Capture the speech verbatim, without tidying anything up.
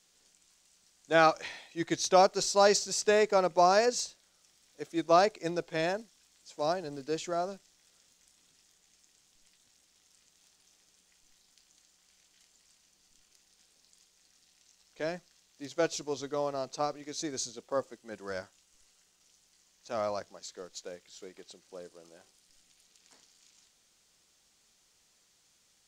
Now, you could start to slice the steak on a bias, if you'd like, in the pan. It's fine, in the dish rather. Okay, these vegetables are going on top. You can see this is a perfect mid-rare. That's how I like my skirt steak, so you get some flavor in there.